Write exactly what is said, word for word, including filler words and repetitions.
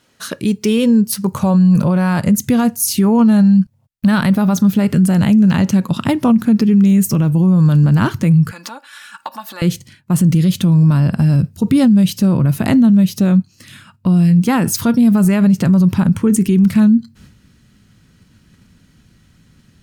Ideen zu bekommen oder Inspirationen. Ja, einfach, was man vielleicht in seinen eigenen Alltag auch einbauen könnte demnächst oder worüber man mal nachdenken könnte, ob man vielleicht was in die Richtung mal äh, probieren möchte oder verändern möchte. Und ja, es freut mich einfach sehr, wenn ich da immer so ein paar Impulse geben kann.